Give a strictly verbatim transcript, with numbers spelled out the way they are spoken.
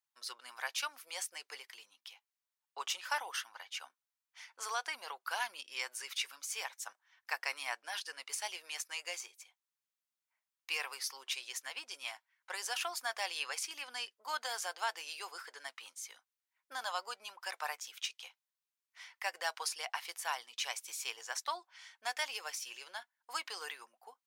зубным врачом в местной поликлинике. Очень хорошим врачом. Золотыми руками и отзывчивым сердцем, как они однажды написали в местной газете. Первый случай ясновидения произошел с Натальей Васильевной года за два до ее выхода на пенсию, на новогоднем корпоративчике. Когда после официальной части сели за стол, Наталья Васильевна выпила рюмку,